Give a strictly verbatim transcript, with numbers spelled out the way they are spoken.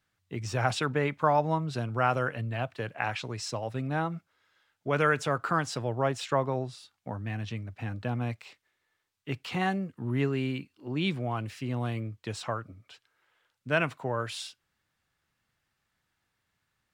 exacerbate problems and rather inept at actually solving them. Whether it's our current civil rights struggles or managing the pandemic, it can really leave one feeling disheartened. Then, of course,